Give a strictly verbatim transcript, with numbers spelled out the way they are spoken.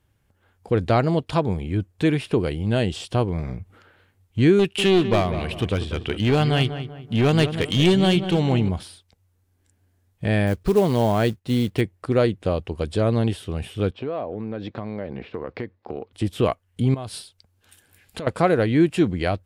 これ誰も多分言ってる人がいないし、多分 YouTuber の人たちだと言わない言わないっていうか言えないと思います。えー、プロの アイティー テックライターとかジャーナリストの人たちは同じ考えの人が結構実はいます。ただ彼ら YouTube やっ